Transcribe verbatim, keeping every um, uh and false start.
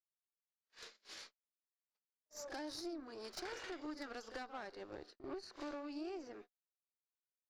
Скажи, мы не часто будем разговаривать? Мы скоро уедем.